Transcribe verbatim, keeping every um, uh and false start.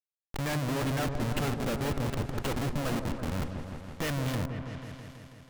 지난 유월이나 봄철보다도 더 적극적으로 휘말리고 있습니다. 때문에